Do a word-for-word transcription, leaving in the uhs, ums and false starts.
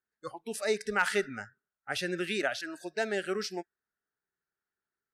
يحطوه في اي اجتماع خدمه عشان الغيره، عشان الخدام ما يغيروش